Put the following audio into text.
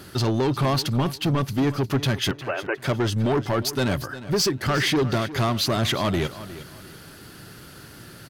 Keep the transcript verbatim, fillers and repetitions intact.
is a low-cost month-to-month vehicle protection plan that covers more parts than ever. Visit carshield dot com slash audio.